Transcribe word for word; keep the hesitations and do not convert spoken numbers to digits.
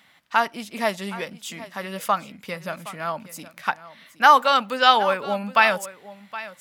他一一开始就是远距，他就是放影片上去，然后我们自己看。然后我根本不知道我我们班有